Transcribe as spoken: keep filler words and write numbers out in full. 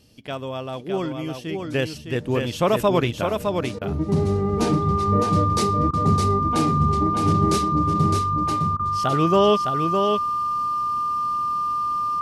Dedicado a la World Music desde tu emisora favorita. Emisora favorita. Saludos, saludos.